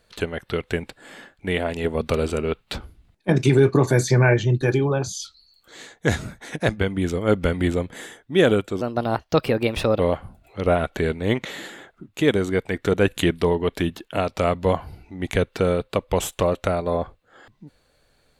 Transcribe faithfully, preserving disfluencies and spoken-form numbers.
hogyha megtörtént néhány évaddal ezelőtt. Rendkívül professzionális interjú lesz. ebben bízom, ebben bízom. Mielőtt az azonban a Tokyo Game Show-ra rátérnénk, kérdezgetnék tőled egy-két dolgot így általában, miket tapasztaltál a